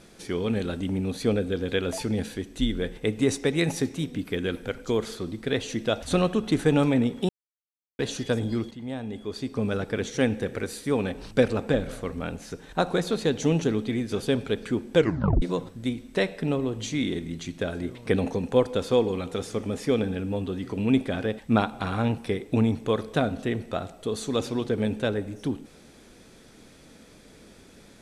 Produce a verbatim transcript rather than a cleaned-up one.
La diminuzione delle relazioni affettive e di esperienze tipiche del percorso di crescita sono tutti fenomeni in crescita negli ultimi anni, così come la crescente pressione per la performance. A questo si aggiunge l'utilizzo sempre più pervasivo di tecnologie digitali, che non comporta solo una trasformazione nel modo di comunicare, ma ha anche un importante impatto sulla salute mentale di tutti.